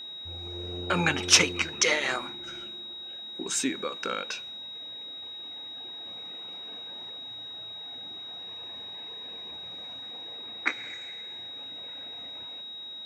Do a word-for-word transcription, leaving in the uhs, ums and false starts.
I'm gonna take you down. We'll see about that.